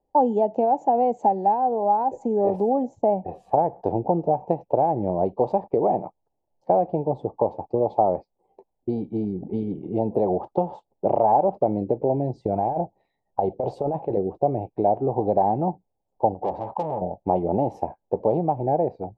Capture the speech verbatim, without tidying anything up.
Oh, ¿y a qué vas a ver? Salado, ácido, Es, dulce. exacto, es un contraste extraño. Hay cosas que, bueno, cada quien con sus cosas, tú lo sabes. Y, y, y, y entre gustos raros también te puedo mencionar, hay personas que les gusta mezclar los granos con cosas como mayonesa. ¿Te puedes imaginar eso?